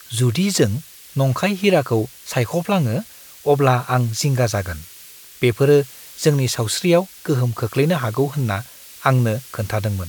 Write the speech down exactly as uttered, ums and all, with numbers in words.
जुदि जों नंखाय हिराखौ सायख'फ्लाङो अब्ला आं जिंगा जागोन। बेफोरो जोंनि सावस्रियाव गोहोम खोख्लैनो हागौ होनना आंनो खोन्थादोंमोन।